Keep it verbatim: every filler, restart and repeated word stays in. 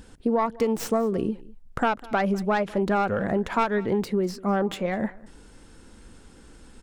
He walked in slowly, propped by his wife and daughter, and tottered into his armchair.